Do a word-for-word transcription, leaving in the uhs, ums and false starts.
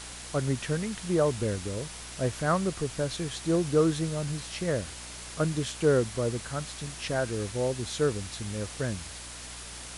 On returning to the albergo, I found the professor still dozing on his chair, undisturbed by the constant chatter of all the servants and their friends.